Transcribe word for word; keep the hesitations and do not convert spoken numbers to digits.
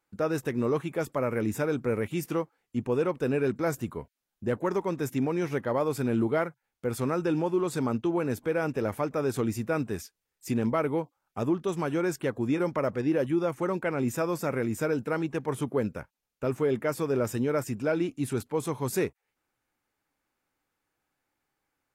dificultades tecnológicas para realizar el preregistro y poder obtener el plástico. De acuerdo con testimonios recabados en el lugar, personal del módulo se mantuvo en espera ante la falta de solicitantes. Sin embargo, adultos mayores que acudieron para pedir ayuda fueron canalizados a realizar el trámite por su cuenta. Tal fue el caso de la señora Citlali y su esposo José,